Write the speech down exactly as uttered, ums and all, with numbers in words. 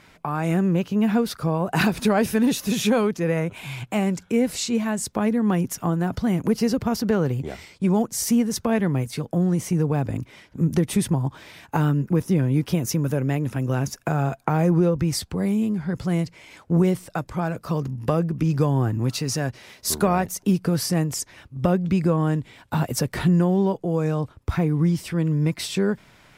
I am making a house call after I finish the show today. And if she has spider mites on that plant, which is a possibility, yeah. you won't see the spider mites. You'll only see the webbing. They're too small. Um, with you know, you can't see them without a magnifying glass. Uh, I will be spraying her plant with a product called Bug Be Gone, which is a Scott's right. EcoSense Bug Be Gone. Uh, it's a canola oil pyrethrin mixture.